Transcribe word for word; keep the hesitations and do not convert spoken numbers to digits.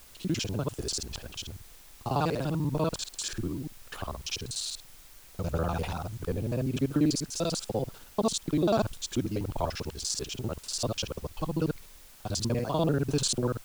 execution of this intention, I am but too conscious. Whether I have been in any degree successful must be left to the impartial decision of such of the public as may honor this work